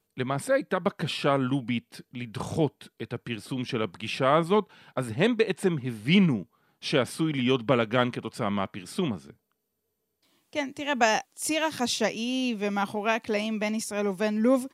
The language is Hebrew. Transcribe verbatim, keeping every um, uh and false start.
למעשה הייתה בקשה לובית לדחות את הפרסום של הפגישה הזאת, אז הם בעצם הבינו שעשוי להיות בלגן כתוצאה מהפרסום הזה. כן, תראה, בציר החשאי ומאחורי הקלעים בין ישראל ובין לוב,